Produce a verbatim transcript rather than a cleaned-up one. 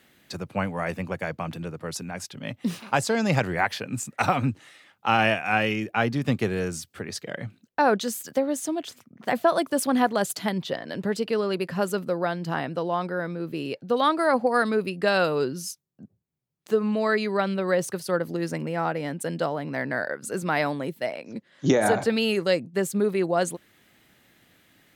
to the point where I think like I bumped into the person next to me. I certainly had reactions. Um, I, I I do think it is pretty scary. Oh, just there was so much. I felt like this one had less tension, and particularly because of the runtime. The longer a movie, the longer a horror movie goes, the more you run the risk of sort of losing the audience and dulling their nerves. Is my only thing. Yeah. So to me, like this movie was